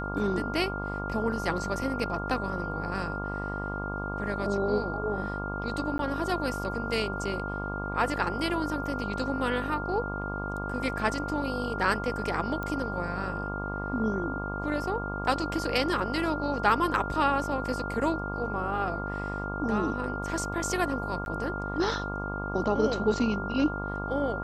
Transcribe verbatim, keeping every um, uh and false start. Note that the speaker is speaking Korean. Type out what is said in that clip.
갔는데 음. 병원에서 양수가 새는 게 맞다고 하는 거야. 그래가지고 오. 유두분만을 하자고 했어. 근데 이제 아직 안 내려온 상태인데 유두분만을 하고 그게 가진통이 나한테 그게 안 먹히는 거야. 음. 그래서 나도 계속 애는 안 내려고 나만 아파서 계속 괴롭고 막 나 한 음. 사십팔 시간 한 것 같거든? 어, 나보다 어. 더 고생했네? 어,